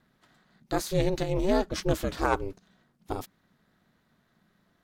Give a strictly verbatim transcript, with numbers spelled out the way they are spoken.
Dass wir hinter ihm hergeschnüffelt haben, war